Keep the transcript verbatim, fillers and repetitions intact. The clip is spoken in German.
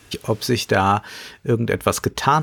ob sich da irgendetwas getan